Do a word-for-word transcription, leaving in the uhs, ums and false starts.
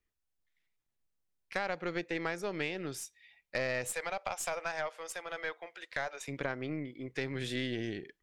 Cara, aproveitei mais ou menos. É, semana passada, na real, foi uma semana meio complicada, assim, pra mim, em termos de